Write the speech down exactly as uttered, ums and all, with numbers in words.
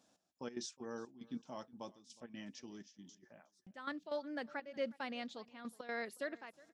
place where we can talk about those financial issues you have. Don Fulton, accredited financial counselor, certified